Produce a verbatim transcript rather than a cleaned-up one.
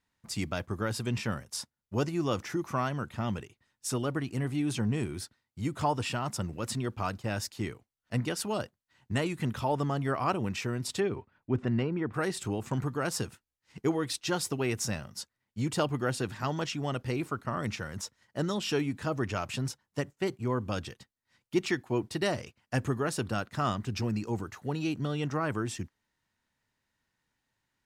To you by Progressive Insurance. Whether you love true crime or comedy, celebrity interviews or news, you call the shots on what's in your podcast queue. And guess what? Now you can call them on your auto insurance too with the Name Your Price tool from Progressive. It works just the way it sounds. You tell Progressive how much you want to pay for car insurance, and they'll show you coverage options that fit your budget. Get your quote today at Progressive dot com to join the over twenty-eight million drivers who